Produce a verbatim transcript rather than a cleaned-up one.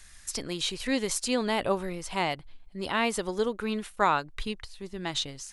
Instantly she threw the steel net over his head, and the eyes of a little green frog peeped through the meshes.